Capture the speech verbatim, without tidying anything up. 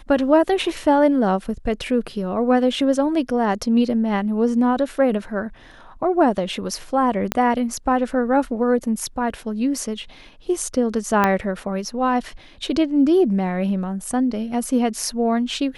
But whether she fell in love with Petruchio, or whether she was only glad to meet a man who was not afraid of her, or whether she was flattered that, in spite of her rough words and spiteful usage, he still desired her for his wife, she did indeed marry him on Sunday, as he had sworn she